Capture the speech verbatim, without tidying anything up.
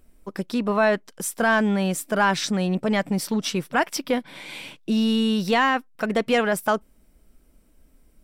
какие бывают странные, страшные, непонятные случаи в практике. И я, когда первый раз стал